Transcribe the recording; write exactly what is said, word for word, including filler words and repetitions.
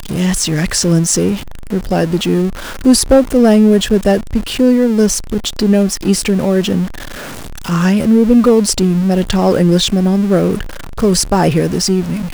"Yes, your Excellency," replied the Jew, who spoke the language with that peculiar lisp which denotes Eastern origin. "I and Reuben Goldstein met a tall Englishman on the road, close by here this evening."